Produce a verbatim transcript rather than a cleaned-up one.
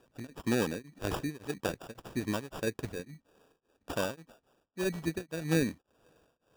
The next morning, I see that at breakfast his mother said to him, "Paul, where did you get that ring?"